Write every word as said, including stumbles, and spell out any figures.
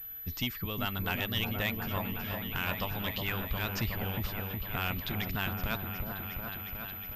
Ik wil aan een herinnering denken van, uh, dat vond ik heel prettig. Of, uh, toen ik naar het pret